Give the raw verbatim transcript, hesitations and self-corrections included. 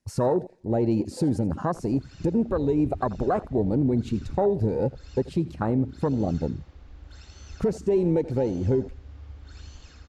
So, Lady Susan Hussey didn't believe a black woman when she told her that she came from London. Christine McVie, who